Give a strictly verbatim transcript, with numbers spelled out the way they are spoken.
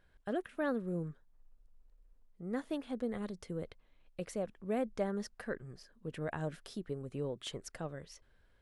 I looked round the room. Nothing had been added to it, except red damask curtains, which were out of keeping with the old chintz covers.